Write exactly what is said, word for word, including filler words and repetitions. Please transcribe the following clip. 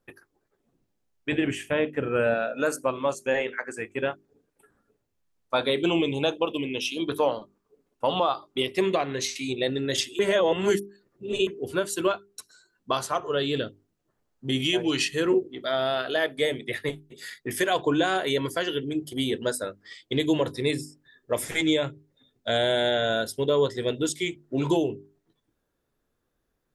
مين اللي مش فاكر؟ آه، لاس بالماس باين حاجه زي كده. فجايبينه من هناك برضو من الناشئين بتوعهم. فهم بيعتمدوا على الناشئين، لان الناشئين هي ومش وفي نفس الوقت باسعار قليله، بيجيبوا ايوه. يشهروا يبقى لاعب جامد يعني. الفرقه كلها هي ما فيهاش غير مين كبير مثلا؟ انيجو مارتينيز، رافينيا، آه اسمه دوت ليفاندوسكي والجون.